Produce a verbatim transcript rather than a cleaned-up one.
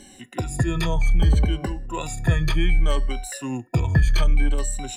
Ist dir noch nicht genug, du hast keinen Gegnerbezug. Doch ich kann dir das nicht